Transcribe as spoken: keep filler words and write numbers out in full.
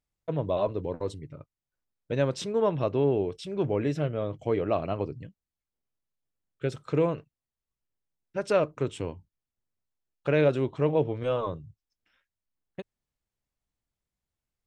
하면 마음도 멀어집니다. 왜냐면 친구만 봐도 친구 멀리 살면 거의 연락 안 하거든요. 그래서 그런 살짝 그렇죠. 그래가지고 그런 거 보면